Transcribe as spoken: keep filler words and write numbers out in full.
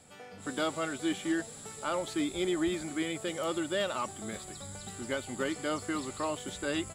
For dove hunters this year, I don't see any reason to be anything other than optimistic. We've got some great dove fields across the state.